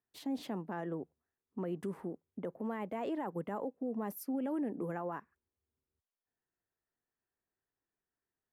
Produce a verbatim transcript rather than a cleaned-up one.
shanshanbalo mai duhu da kuma da'ira guda uku masu launin ɗorawa.